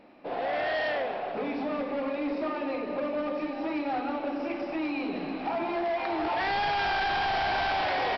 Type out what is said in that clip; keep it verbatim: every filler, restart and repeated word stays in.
Please welcome a new signing from Argentina, number sixteen, Javier.